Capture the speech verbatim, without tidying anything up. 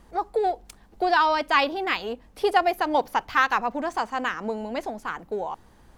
แล้วกูกูจะเอาใจที่ไหนที่จะไปสงบศรัทธากับพระพุทธศาสนามึงมึงไม่สงสารกู